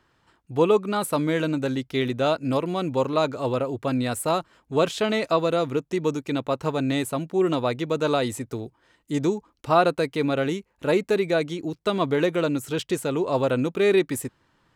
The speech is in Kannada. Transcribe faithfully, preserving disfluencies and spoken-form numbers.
ಬೊಲೊಗ್ನಾ ಸಮ್ಮೇಳನದಲ್ಲಿ ಕೇಳಿದ ನೊರ್ಮನ್ ಬೋರ್ಲಾಗ್ ಅವರ ಉಪನ್ಯಾಸ ವರ್ಷಣೇ ಅವರ ವೃತ್ತಿಬದುಕಿನ ಪಥವನ್ನೇ ಸಂಪೂರ್ಣವಾಗಿ ಬದಲಾಯಿಸಿತು, ಇದು ಭಾರತಕ್ಕೆ ಮರಳಿ ರೈತರಿಗಾಗಿ ಉತ್ತಮ ಬೆಳೆಗಳನ್ನು ಸೃಷ್ಟಿಸಲು ಅವರನ್ನು ಪ್ರೇರೇಪಿಸಿತು.